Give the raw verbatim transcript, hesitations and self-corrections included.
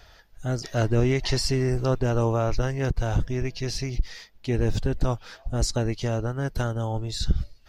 از ادای کسی را درآوردن یا تحقیر کسی گرفته تا مسخره کردن طعنه‌آمیز